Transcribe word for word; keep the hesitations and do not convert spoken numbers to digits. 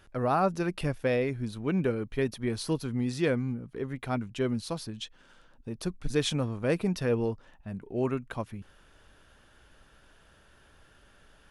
Arrived at a cafe whose window appeared to be a sort of museum of every kind of German sausage, they took possession of a vacant table and ordered coffee.